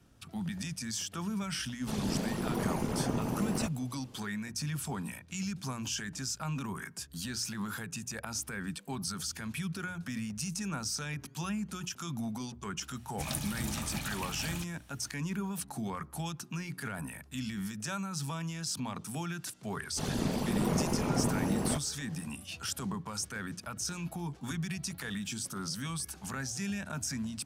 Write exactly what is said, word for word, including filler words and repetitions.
Убедитесь, что вы вошли в нужный аккаунт. Откройте Google Play на телефоне или планшете с Android. Если вы хотите оставить отзыв с компьютера, перейдите на сайт плей точка гугл точка ком. Найдите приложение, отсканировав ку ар код на экране или введя название Smart Wallet в поиск. Перейдите на страницу сведений. Чтобы поставить оценку, выберите количество звезд в разделе «Оценить